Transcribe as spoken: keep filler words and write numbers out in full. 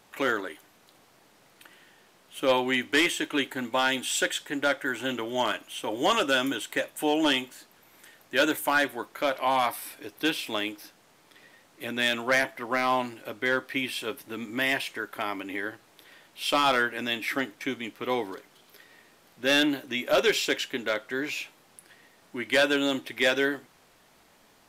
clearly. So we've basically combined six conductors into one. So one of them is kept full length. The other five were cut off at this length and then wrapped around a bare piece of the master common here, soldered, and then shrink tubing put over it. Then the other six conductors, we gather them together